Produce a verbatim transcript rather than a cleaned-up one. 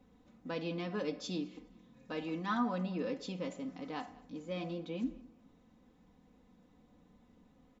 but you never achieve but you now only you achieve as an adult is there any dream